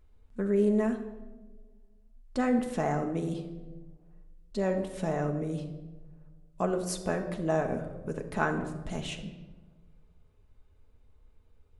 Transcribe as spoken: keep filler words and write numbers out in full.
Marina, don't fail me, don't fail me. Olive spoke low with a kind of passion.